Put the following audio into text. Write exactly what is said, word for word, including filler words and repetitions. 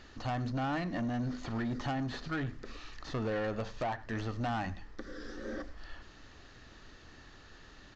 times nine, and then three times three. So there are the factors of nine.